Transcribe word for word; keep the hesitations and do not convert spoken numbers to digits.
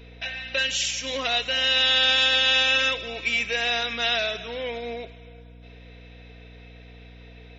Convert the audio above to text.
فالشهداء إذا ما دعوا